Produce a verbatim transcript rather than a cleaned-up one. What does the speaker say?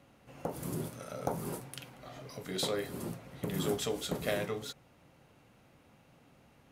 Uh, obviously, you can use all sorts of candles.